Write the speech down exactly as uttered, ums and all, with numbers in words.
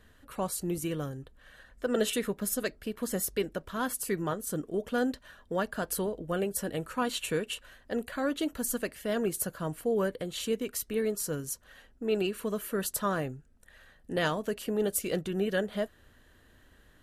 across New Zealand. The Ministry for Pacific Peoples has spent the past two months in Auckland, Waikato, Wellington and Christchurch encouraging Pacific families to come forward and share their experiences, many for the first time. Now the community in Dunedin have